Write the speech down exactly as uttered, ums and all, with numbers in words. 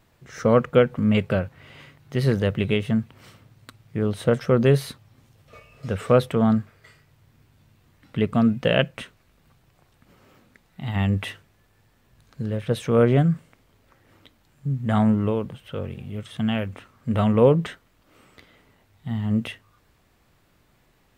Shortcut Maker. This is the application. You will search for this, the first one, click on that, and latest version, download, sorry it's an ad, download, and